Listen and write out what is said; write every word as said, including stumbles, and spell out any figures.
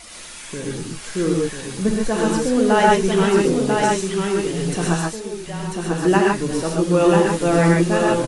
True, true. But to have all lies behind it, lies behind it, to have, to have black books of the world of